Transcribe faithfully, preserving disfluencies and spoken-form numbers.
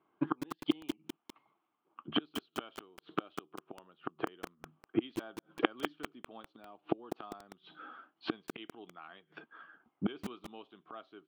from this game. Just a special, special performance from Tatum. He's had at least fifty points now, four times since April ninth. This was the most impressive